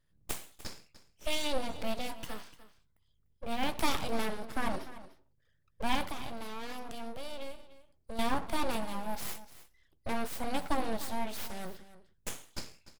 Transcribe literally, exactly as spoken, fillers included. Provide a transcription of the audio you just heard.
Sana Pereka, Pereka ina mkono, Pereka ina rangi mbili, nyeupe na nyeusi, na mfuniko mzuri sana.